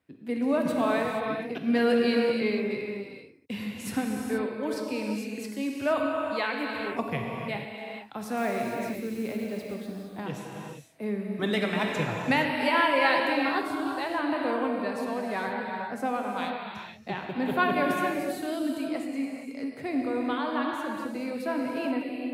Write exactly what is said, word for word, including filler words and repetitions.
velourtrøje med en øh, sådan øh, ruskens skrigblå jakke på. Okay. Ja. Og så øh, selvfølgelig Adidas-bukserne. Ja. Yes. Øhm, Men lægger mærke til dig. Men ja, ja, det er meget tydeligt. Alle andre går rundt i deres sorte jakker, og så var der mig. Ja. Men folk er jo simpelthen så søde, men de, altså de, køen går jo meget langsomt, så det er jo sådan en af